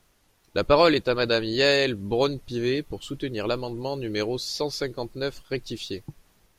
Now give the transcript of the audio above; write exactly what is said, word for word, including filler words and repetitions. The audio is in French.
La parole est à Madame Yaël Braun-Pivet, pour soutenir l'amendement numéro cent cinquante-neuf rectifié.